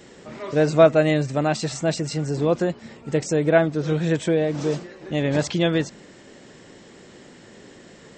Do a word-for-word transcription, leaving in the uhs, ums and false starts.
która jest warta, nie wiem, z dwanaście szesnaście tysięcy złotych i tak sobie gram i to trochę się czuję jakby, nie wiem, jaskiniowiec